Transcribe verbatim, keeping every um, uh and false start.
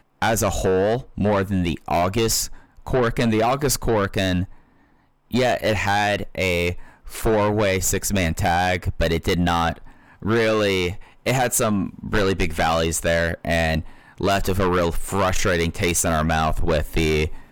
as a whole more than the August Korakuen. The August Korakuen, yeah, it had a four-way six-man tag, but it did not really, it had some really big valleys there and left with a real frustrating taste in our mouth with the